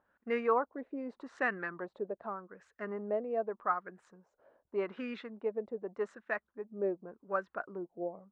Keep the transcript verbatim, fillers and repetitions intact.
New York refused to send members to the Congress, and in many other provinces the adhesion given to the disaffected movement was but lukewarm.